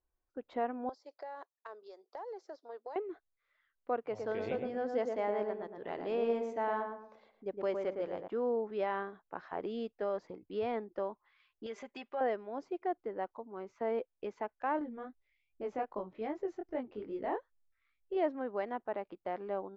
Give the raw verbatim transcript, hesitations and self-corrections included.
Escuchar música ambiental, esa es muy buena, porque Ok. son sonidos ya sea de la naturaleza, ya puede ser de la lluvia, pajaritos, el viento, y ese tipo de música te da como esa, esa calma, esa confianza, esa tranquilidad, y es muy buena para quitarle a uno